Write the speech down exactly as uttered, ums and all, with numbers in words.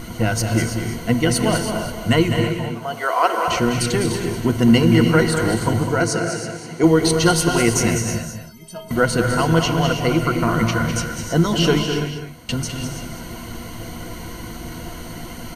That's cute. And guess what? Now you can own them on your auto insurance too, with the Name Your Price tool from Progressive. It works just the way it seems. You tell Progressive how much you want to pay for car insurance, and they'll show you